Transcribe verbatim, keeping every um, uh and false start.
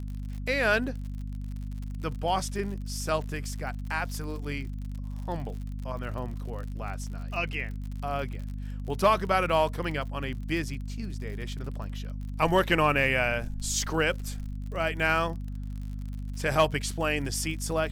And the Boston Celtics got absolutely humbled on their home court last night. Again. Again. We'll talk about it all coming up on a busy Tuesday edition of The Plank Show. I'm working on a uh, script right now to help explain the seat selection